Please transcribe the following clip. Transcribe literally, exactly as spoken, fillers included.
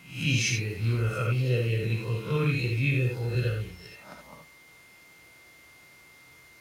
difficile di una famiglia di agricoltori che vive poveramente.